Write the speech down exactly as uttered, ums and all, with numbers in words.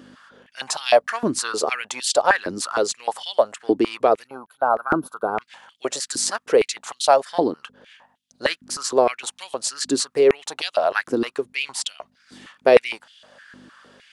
Entire provinces are reduced to islands, as North Holland will be by the new Canal of Amsterdam, which is to separate it from South Holland. Lakes as large as provinces disappear altogether, like the Lake of Beemster. By the